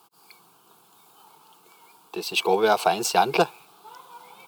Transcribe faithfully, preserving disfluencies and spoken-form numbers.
Das ist gar wie ein feines Jandl.